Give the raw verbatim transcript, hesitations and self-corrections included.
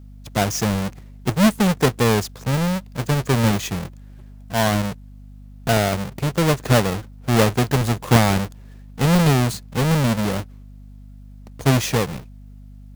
by saying, if you think that there is plenty of information on um, people of color who are victims of crime in the news, in the media, please show me.